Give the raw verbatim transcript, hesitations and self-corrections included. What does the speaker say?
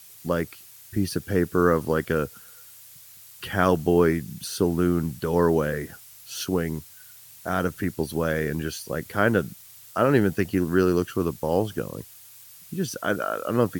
like piece of paper of like a cowboy saloon doorway swing out of people's way and just like kind of, I don't even think he really looks where the ball's going. He just, I, I don't know if he